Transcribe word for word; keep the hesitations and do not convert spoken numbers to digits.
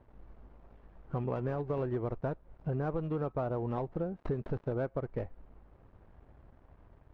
Amb l'anhel de la llibertat, anaven d'una part a una altra sense saber per què.